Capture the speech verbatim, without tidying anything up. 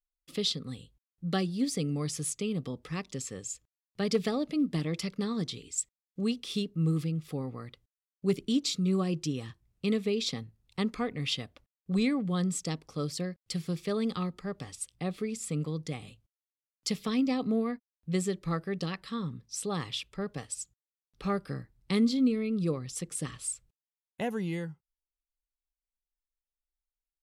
efficiently, by using more sustainable practices, by developing better technologies. We keep moving forward. With each new idea, innovation, and partnership, we're one step closer to fulfilling our purpose every single day. To find out more, visit parker.com slash purpose. Parker, engineering your success. Every year,